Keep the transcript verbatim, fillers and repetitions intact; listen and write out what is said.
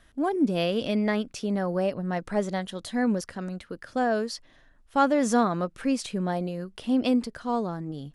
One day in nineteen oh eight, when my presidential term was coming to a close, Father Zom, a priest whom I knew, came in to call on me.